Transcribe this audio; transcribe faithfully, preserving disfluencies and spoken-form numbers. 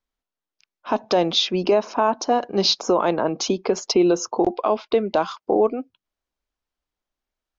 Hat dein Schwiegervater nicht so ein antikes Teleskop auf dem Dachboden?